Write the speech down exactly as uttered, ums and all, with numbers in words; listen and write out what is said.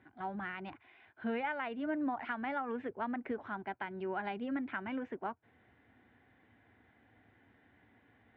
เรามาเนี่ยเฮ้ยอะไรที่มันทำให้เรารู้สึกว่ามันคือความกตัญญูอะไรที่มันทำให้รู้สึกว่า